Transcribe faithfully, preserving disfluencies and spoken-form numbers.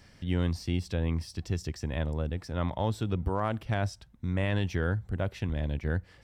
U N C studying statistics and analytics. And I'm also the broadcast manager, production manager